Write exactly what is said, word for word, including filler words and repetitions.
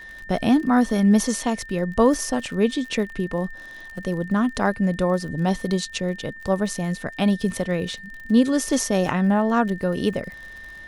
But Aunt Martha and Missus Saxby are both such rigid church people that they would not darken the doors of the Methodist Church at Plover Sands for any consideration. Needless to say, I am not allowed to go either.